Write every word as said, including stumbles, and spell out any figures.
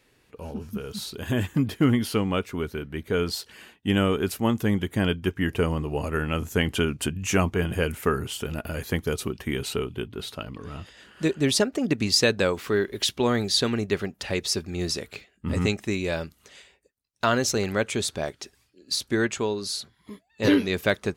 all of this and doing so much with it, because, you know, it's one thing to kind of dip your toe in the water, another thing to, to jump in head first. And I think that's what T S O did this time around. There, there's something to be said, though, for exploring so many different types of music. Mm-hmm. I think the, uh, honestly, in retrospect, spirituals and the effect that